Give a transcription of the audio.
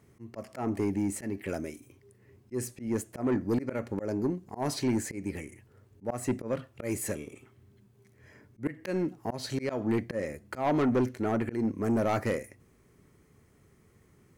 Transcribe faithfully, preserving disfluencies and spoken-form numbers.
பத்தாம் தேதி சனிக்கிழமை. எஸ்பிஎஸ் தமிழ் ஒலிபரப்பு வழங்கும் ஆஸ்திரேலிய செய்திகள். வாசிப்பவர் ரைசல். பிரிட்டன், ஆஸ்திரேலியா உள்ளிட்ட காமன்வெல்த் நாடுகளின் மன்னராக